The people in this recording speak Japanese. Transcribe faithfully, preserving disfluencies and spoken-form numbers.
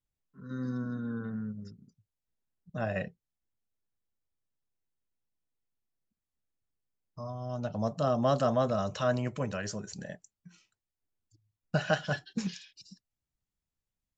うーん。はい。ああ、なんかまた、まだまだターニングポイントありそうですね。